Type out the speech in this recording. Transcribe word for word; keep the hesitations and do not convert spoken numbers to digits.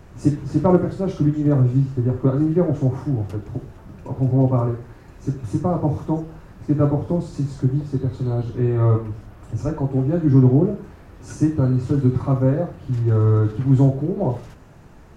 c'est par le personnage que l'univers vit, c'est-à-dire qu'un univers, on s'en fout, en fait, à proprement parler. C'est pas important. Ce qui est important, c'est ce que vivent ces personnages. Et euh, c'est vrai que quand on vient du jeu de rôle, c'est un espèce de travers qui, euh, qui vous encombre,